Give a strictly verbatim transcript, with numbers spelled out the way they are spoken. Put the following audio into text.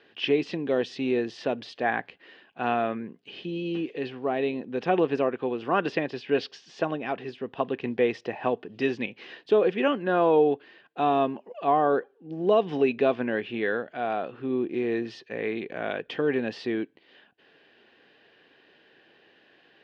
Jason Garcia's Substack. Um, he is writing, the title of his article was Ron DeSantis Risks Selling Out His Republican Base to Help Disney. So if you don't know, um, our lovely governor here, uh, who is a uh, turd in a suit,